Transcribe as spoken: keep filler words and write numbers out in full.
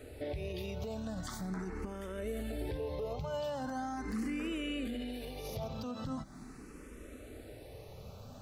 ඊදෙන සඳ පායන ඔබම රාත්‍රී සතුටු